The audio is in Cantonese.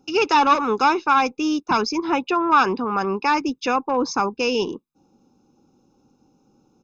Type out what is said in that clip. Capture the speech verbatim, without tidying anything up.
機大佬唔該快啲，頭先喺中環同民街跌咗部手機。